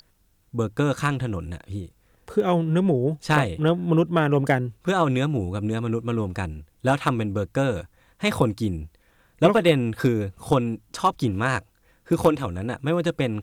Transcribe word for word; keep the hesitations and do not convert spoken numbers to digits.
เบอร์เกอร์ข้างถนนน่ะพี่เพื่อเอาเนื้อหมูใช่เนื้อมนุษย์มารวมกันเพื่อเอาเนื้อหมูกับเนื้อมนุษย์มารวมกันแล้วทำเป็นเบอร์เกอร์ให้คนกินแล้วประเด็นคือคนชอบกินมากคือคนแถวนั้นน่ะไม่ว่าจะเป็น